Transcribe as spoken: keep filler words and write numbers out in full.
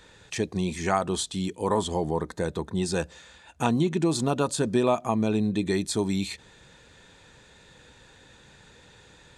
četných žádostí o rozhovor k této knize a nikdo z nadace Billa a Melindy Gatesových